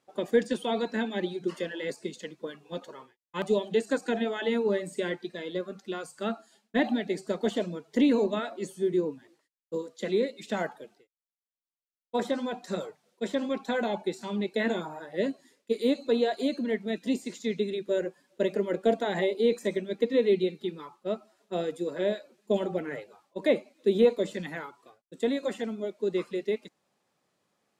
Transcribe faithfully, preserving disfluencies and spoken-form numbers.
आपका फिर से स्वागत है हमारे YouTube channel SK study point Mathura में। आज जो हम डिस्कस करने वाले हैं वो एनसीईआरटी का इलेवेंथ क्लास का मैथमेटिक्स का क्वेश्चन नंबर थ्री होगा इस वीडियो में। तो चलिए स्टार्ट करते हैं। Question number third question number third आपके सामने कह रहा है कि एक पहिया एक मिनट में तीन सौ साठ डिग्री पर परिक्रमण करता है, एक सेकंड में कितने रेडियन की माप का जो है कोण बनाएगा। ओके, तो ये क्वेश्चन है आपका। तो चलिए क्वेश्चन नंबर को देख लेते हैं।